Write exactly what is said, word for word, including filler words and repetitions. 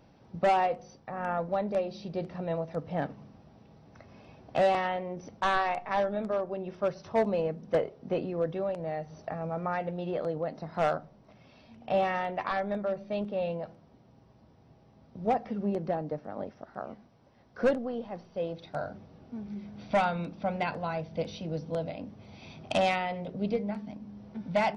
but uh, one day she did come in with her pimp. And I, I remember when you first told me that, that you were doing this, uh, my mind immediately went to her. And I remember thinking, what could we have done differently for her? Could we have saved her mm-hmm. from, from that life that she was living? And we did nothing. Mm-hmm. That